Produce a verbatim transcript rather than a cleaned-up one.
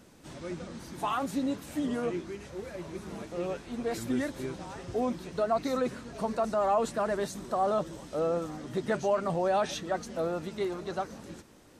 wahnsinnig viel äh, investiert und dann natürlich kommt dann daraus, da der Westenthaler äh, geborener Hojasch, wie gesagt,